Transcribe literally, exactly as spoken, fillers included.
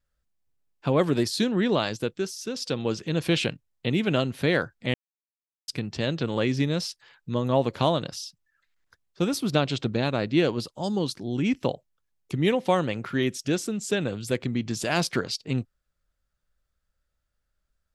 However, they soon realized that this system was inefficient and even unfair, and discontent and laziness among all the colonists. So this was not just a bad idea, it was almost lethal. Communal farming creates disincentives that can be disastrous in